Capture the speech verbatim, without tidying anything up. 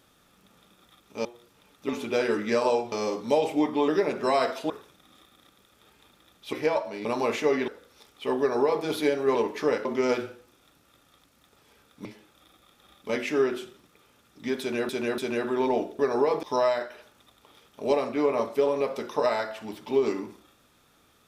Uh, those today are yellow. Uh, most wood glue, they're going to dry clear. So help me, and I'm going to show you. So we're going to rub this in real little trick. Real good. Make sure it's gets in every, in every, in every little. We're going to rub the crack. And what I'm doing, I'm filling up the cracks with glue.